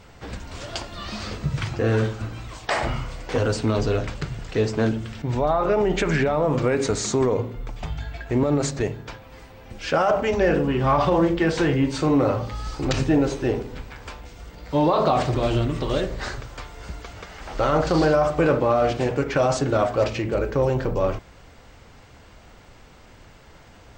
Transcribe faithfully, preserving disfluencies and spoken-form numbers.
Երեսուն հազար կեսնել։ Վաղը մինչև ժամը վեցը սուրո, հիմա նստի։ Շատ մի ներվի, հախորի կեսը հիցունը, նստի նստի։ Ով է կարդը բաժանում տղեր։ Տանքը մեր աղբերը բաժնի, հետո չասի լավ կար չի կարի, թող ինքը բաժ։